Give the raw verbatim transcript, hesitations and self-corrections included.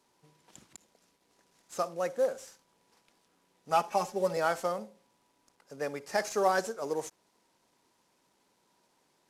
something like this. Not possible on the iPhone. And then we texturize it a little